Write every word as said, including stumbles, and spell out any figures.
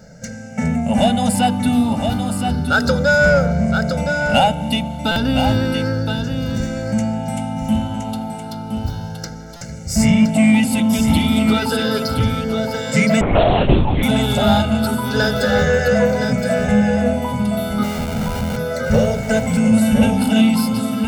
Renonce à tout, renonce à tout. À ton heure, à ton heure. À tes palais, à tes palais. Si tu es ce que si tu dois être, tu dois être. Tu mettras, tu mettras toute la terre, la terre. Porte à tous le Christ.